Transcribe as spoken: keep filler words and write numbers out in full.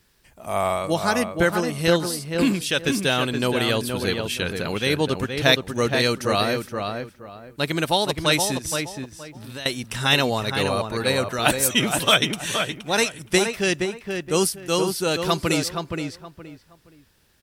Uh, well, how did well, Beverly, how did Hills Beverly Hills shut this down and nobody else was able to shut it down? Were they able to protect Rodeo Drive? Like, I mean, of all the places that you kind of want to go up, Rodeo Drive seems like they could. Those those companies companies companies.